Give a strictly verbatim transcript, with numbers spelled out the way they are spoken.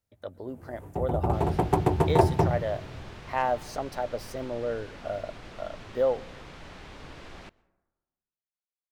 The blueprint for the Hawks is to try to have some type of similar uh, uh, built